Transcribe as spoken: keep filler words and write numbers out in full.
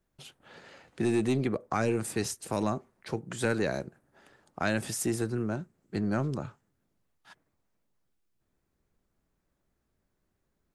Bir de dediğim gibi Iron Fist falan çok güzel yani. Iron Fist'i izledin mi? Bilmiyorum da.